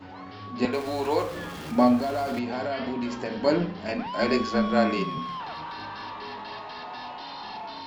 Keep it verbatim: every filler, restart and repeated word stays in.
Jelebu Road, Mangala Vihara Buddhist Temple, and Alexandra Lane.